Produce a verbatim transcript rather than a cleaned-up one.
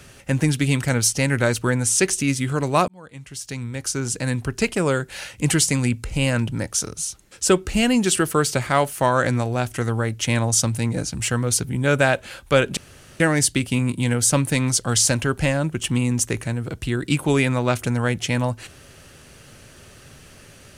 and things became kind of standardized, where in the sixties you heard a lot more interesting mixes, and in particular, interestingly panned mixes. So panning just refers to how far in the left or the right channel something is. I'm sure most of you know that, but generally speaking, you know, some things are center panned, which means they kind of appear equally in the left and the right channel.